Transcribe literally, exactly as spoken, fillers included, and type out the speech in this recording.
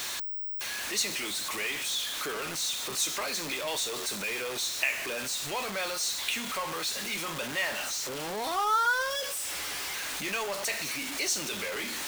This includes grapes, currants, but surprisingly also tomatoes, eggplants, watermelons, cucumbers and even bananas. What? You know what technically isn't a berry?